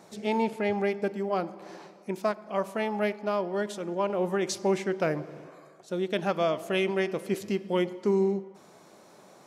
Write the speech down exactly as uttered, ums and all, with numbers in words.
any frame rate that you want. In fact, our frame rate now works on one over exposure time. So you can have a frame rate of fifty point two